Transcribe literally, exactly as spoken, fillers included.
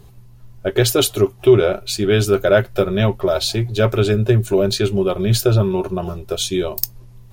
Aquesta estructura, si bé és de caràcter neoclàssic, ja presenta influències modernistes en l'ornamentació.